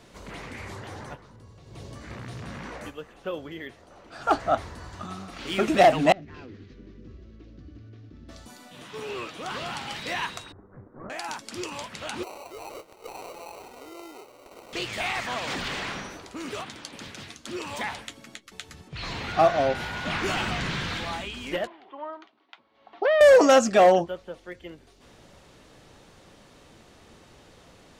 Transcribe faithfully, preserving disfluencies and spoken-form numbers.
He looks so weird. Look at that man. Be careful! Uh-oh. Deathstorm? Woo! Let's go! That's a freaking...